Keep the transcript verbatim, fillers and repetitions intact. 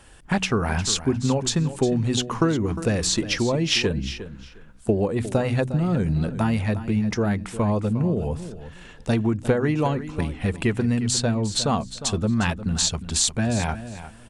Hatteras would not inform his crew of their situation, for if they had known that they had been dragged farther north, they would very likely have given themselves up to the madness of despair.